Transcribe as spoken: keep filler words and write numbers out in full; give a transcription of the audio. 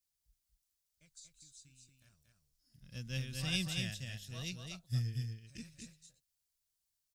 X Q C L. Uh, the same chat, actually.